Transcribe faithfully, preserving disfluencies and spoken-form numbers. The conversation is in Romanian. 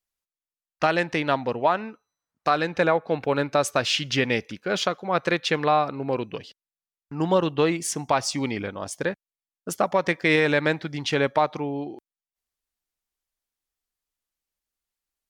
Talente e number one, talentele au componenta asta și genetică și acum trecem la numărul doi. Numărul doi sunt pasiunile noastre. Ăsta poate că e elementul din cele patru